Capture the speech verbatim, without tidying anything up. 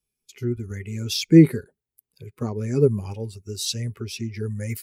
through the radio speaker. There's probably other models of this same procedure may